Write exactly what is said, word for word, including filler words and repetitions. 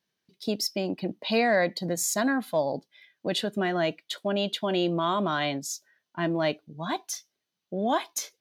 keeps being compared to the centerfold, which with my like twenty twenty mom eyes, I'm like, what? What?